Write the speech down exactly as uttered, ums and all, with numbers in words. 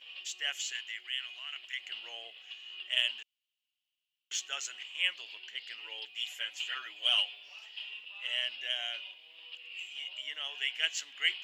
Steph said they ran a lot of pick and roll, and doesn't handle the pick and roll defense very well. And, uh, you, you know, they got some great